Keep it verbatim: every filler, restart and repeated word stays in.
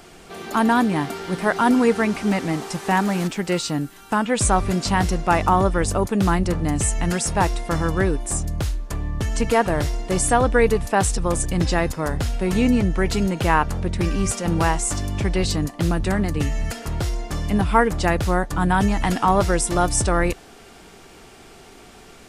Ananya, with her unwavering commitment to family and tradition, found herself enchanted by Oliver's open-mindedness and respect for her roots. Together, they celebrated festivals in Jaipur, their union bridging the gap between East and West, tradition and modernity. In the heart of Jaipur, Ananya and Oliver's love story